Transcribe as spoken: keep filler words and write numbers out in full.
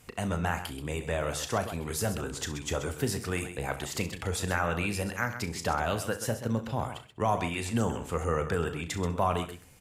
Emma Mackey may bear a striking resemblance to each other physically. They have distinct personalities and acting styles that set them apart. Robbie is known for her ability to embody